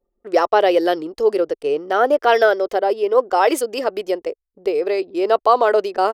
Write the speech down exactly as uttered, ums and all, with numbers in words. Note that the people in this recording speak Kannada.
ವ್ಯಾಪಾರ ಎಲ್ಲ ನಿಂತ್ಹೋಗಿರೋದಕ್ಕೆ ನಾನೇ ಕಾರಣ ಅನ್ನೋ ಥರ ಏನೋ ಗಾಳಿ ಸುದ್ದಿ ಹಬ್ಬಿದ್ಯಂತೆ. ದೇವ್ರೇ! ಏನಪ್ಪಾ ಮಾಡೋದೀಗ?